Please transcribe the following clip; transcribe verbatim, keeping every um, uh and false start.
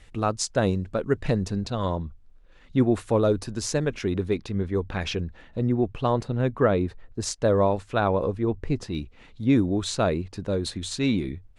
blood-stained but repentant arm. You will follow to the cemetery the victim of your passion, and you will plant on her grave the sterile flower of your pity. You will say to those who see you,